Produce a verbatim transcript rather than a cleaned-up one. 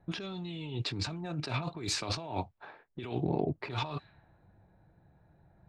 꾸준히 지금 삼 년째 하고 있어서 이렇게 하